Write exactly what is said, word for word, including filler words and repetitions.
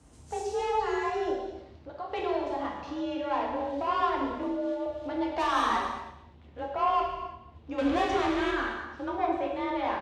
ไปเที่ยวไงแล้วก็ไปดูสถานที่ด้วยดูบ้านดูบรรยากาศแล้วก็อยู่ในเรื่องฉันน่ะฉันต้องโฮมซิกแน่เลยอ่ะ